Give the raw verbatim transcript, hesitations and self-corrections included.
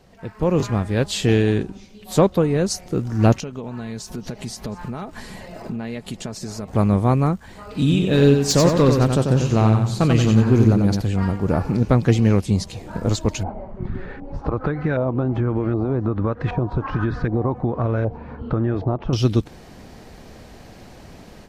porozmawiać, co to jest, dlaczego ona jest tak istotna, na jaki czas jest zaplanowana i co to oznacza też dla samej Zielonej Góry, dla miasta Zielona Góra. Pan Kazimierz Otyński rozpoczyna. Strategia będzie obowiązywać do dwa tysiące trzydziestego roku, ale to nie oznacza, że do